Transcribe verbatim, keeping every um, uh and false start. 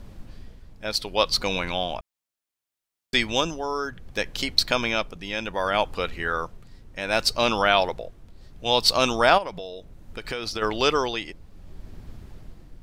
as to what's going on. See, one word that keeps coming up at the end of our output here, and that's unroutable. Well, it's unroutable because there literally